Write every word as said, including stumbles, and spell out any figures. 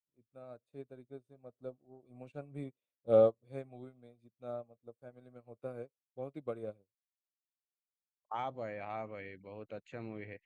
इतना अच्छे तरीके से मतलब वो इमोशन भी अ, है मूवी में जितना मतलब फैमिली में होता है, बहुत ही बढ़िया है। हाँ भाई, हाँ भाई, बहुत अच्छा मूवी है।